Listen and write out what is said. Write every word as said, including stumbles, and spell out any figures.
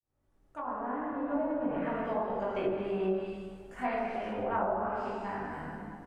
ก่อนหน้านี้ก็ไม่เห็นทำตัวปกติดีใครจะไปรู้เราว่าคิดแบบนั้น